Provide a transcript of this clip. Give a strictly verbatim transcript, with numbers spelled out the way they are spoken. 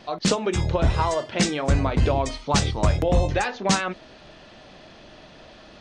Somebody put jalapeno in my dog's flashlight. Well, that's why I'm